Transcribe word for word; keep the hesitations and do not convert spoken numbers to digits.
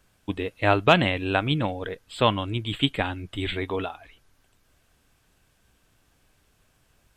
Ude e Albanella minore sono nidificanti irregolari.